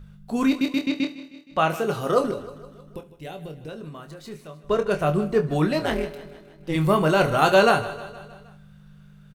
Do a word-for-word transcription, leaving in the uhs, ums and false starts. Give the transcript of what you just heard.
Courier parcel हरवलं, पण त्याबद्दल माझ्याशी संपर्क साधून ते बोलले नाहीत. तेव्हा मला राग आला.